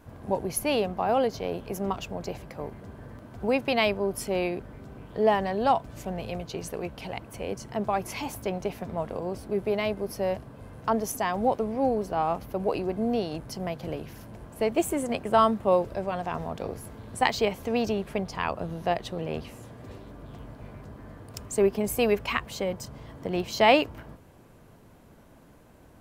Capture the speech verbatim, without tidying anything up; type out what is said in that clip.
What we see in biology is much more difficult. We've been able to learn a lot from the images that we've collected, and by testing different models, we've been able to understand what the rules are for what you would need to make a leaf. So this is an example of one of our models. It's actually a three D printout of a virtual leaf. So we can see we've captured the leaf shape,